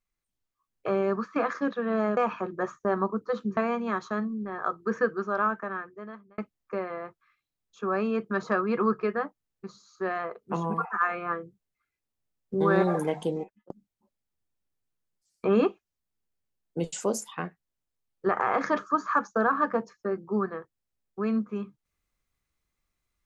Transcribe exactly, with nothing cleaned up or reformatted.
آه، بصي اخر آه، ساحل، بس ما كنتش مسافرة يعني عشان اتبسط. بصراحة كان عندنا هناك آه، شوية مشاوير وكده. مش آه، مش اه. متعة يعني. وايه؟ امم لكن مش فسحة. لا، اخر فسحة بصراحة كانت في الجونة. وانتي؟